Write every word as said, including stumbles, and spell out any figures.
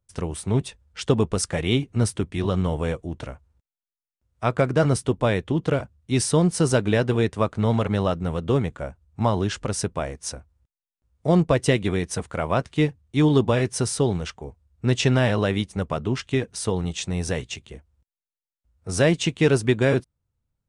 быстро уснуть, чтобы поскорей наступило новое утро. А когда наступает утро, и солнце заглядывает в окно мармеладного домика, малыш просыпается. Он потягивается в кроватке и улыбается солнышку, начиная ловить на подушке солнечные зайчики. Зайчики разбегаются